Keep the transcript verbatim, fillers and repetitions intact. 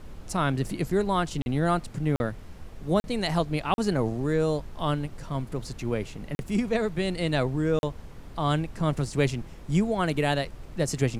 times, if if you're launching and you're an entrepreneur, one thing that helped me, I was in a real uncomfortable situation. And if you've ever been in a real uncomfortable situation, you want to get out of that, that situation